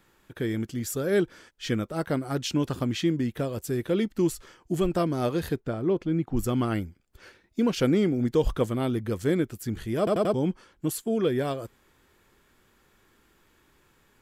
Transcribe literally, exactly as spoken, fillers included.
קיימת לישראל, שנטעה כאן עד שנות החמישים בעיקר עצי אקליפטוס, ובנתה מערכת תעלות לניקוז המים. עם השנים, ומתוך כוונה לגוון את הצמחייה במקום, נוספו ליער